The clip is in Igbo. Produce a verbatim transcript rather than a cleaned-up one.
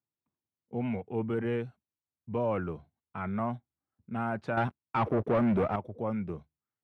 ụmụ obere bọọlụ anọ na-acha akwụkwọ ndụ akwụkwọ ndụ